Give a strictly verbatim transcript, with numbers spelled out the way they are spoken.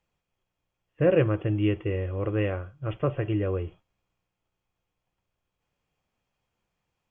Zer ematen diete, ordea, astazakil hauei?